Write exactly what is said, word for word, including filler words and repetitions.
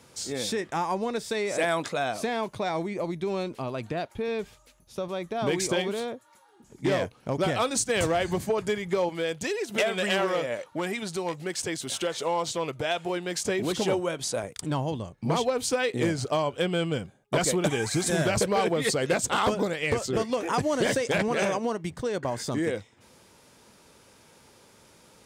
Yeah. Shit, I, I want to say SoundCloud. SoundCloud. Are we are we doing uh, like that Piff stuff like that? Are we over there? Yeah. Yo, okay. Like, understand, right? Before Diddy go, man, Diddy's been Everywhere. in the era when he was doing mixtapes with Stretch Armstrong, the Bad Boy mixtapes. What's Come your on. website? No, hold up. My What's, website yeah. is um, M M M. That's okay. what it is. This yeah. That's my website. That's how but, I'm going to answer. But, but look, I want to say, I want I want to be clear about something. Yeah.